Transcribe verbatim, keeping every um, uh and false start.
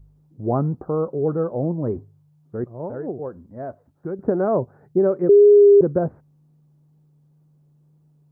One per order only. Very, oh, very important, yes. Good to know. You know, if the best